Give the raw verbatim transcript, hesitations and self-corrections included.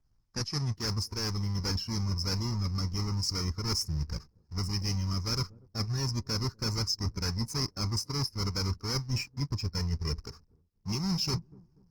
Кочевники обустраивали небольшие мавзолеи над могилами своих родственников. Возведение мазаров – одна из вековых казахских традиций обустройства родовых кладбищ и почитания предков. Не меньше